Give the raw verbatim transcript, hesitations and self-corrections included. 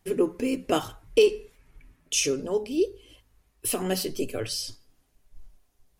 développé par et Shionogi Pharmaceuticals.